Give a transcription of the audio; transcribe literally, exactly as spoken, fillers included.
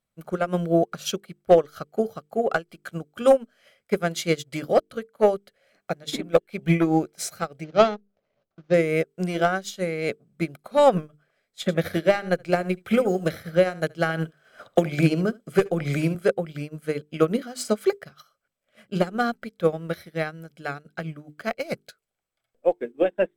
כולם אמרו, השוק ייפול, חכו, חכו, אל תקנו כלום, כיוון שיש דירות ריקות, אנשים לא קיבלו שכר דירה, ונראה שבמקום שמחירי הנדל"ן ייפלו, מחירי הנדל"ן עולים ועולים ועולים, ולא נראה סוף לכך. למה פתאום מחירי הנדל"ן עלו כעת? אוקיי, בואי נכנס